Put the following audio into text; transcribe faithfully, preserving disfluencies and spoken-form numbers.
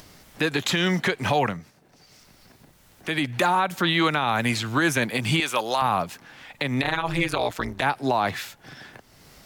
that the tomb couldn't hold him, that he died for you and I, and he's risen, and he is alive. And now he's offering that life